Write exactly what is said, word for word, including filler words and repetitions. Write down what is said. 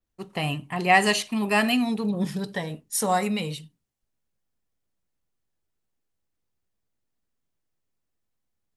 Tem. Aliás, acho que em lugar nenhum do mundo tem. Só aí mesmo.